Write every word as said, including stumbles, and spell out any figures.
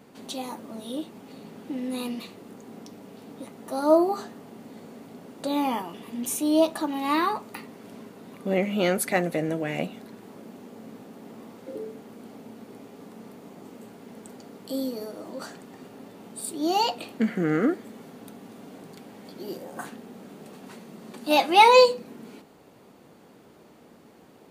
gently, and then you go down and see it coming out? Well, your hand's kind of in the way. Ew. See it? Mm-hmm. Ew. It really